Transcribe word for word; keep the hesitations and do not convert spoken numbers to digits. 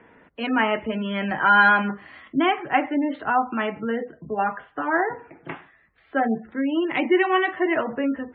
in my opinion. Um, next, I finished off my Bliss Block Star sunscreen. I didn't want to cut it open because